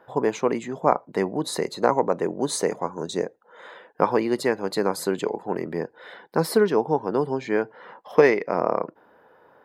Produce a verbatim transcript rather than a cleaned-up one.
后面说了一句话 they would say， 请大伙儿把 they would say 画横线，然后一个箭头箭到四十九个空里边。那四十九个空很多同学会呃